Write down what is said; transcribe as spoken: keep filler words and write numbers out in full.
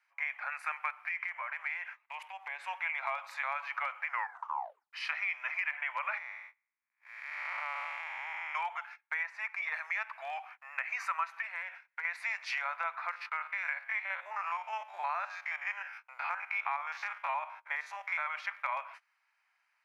कि धन संपत्ति के बारे में दोस्तों पैसों के लिहाज से आज का दिन सही नहीं रहने वाला है। लोग पैसे की अहमियत को नहीं समझते हैं, पैसे ज्यादा खर्च करते रहते हैं। उन लोगों को आज के दिन धन की आवश्यकता, पैसों की आवश्यकता